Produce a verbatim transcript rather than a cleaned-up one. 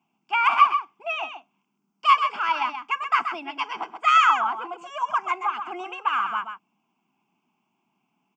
แกนี่แกเป็นใครอ่ะแกไม่ตัดสินนะแกเป็นพระเจ้าเหรอถึงมาชี้ว่าคนนั้นบาปคนนี้ไม่บาปอ่ะ